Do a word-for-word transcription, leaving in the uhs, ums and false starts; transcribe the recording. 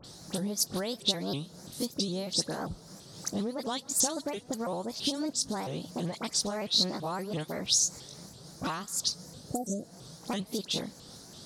for his brave journey fifty years ago, and we would like to celebrate the role that humans play in the exploration of our universe, past, present, and future.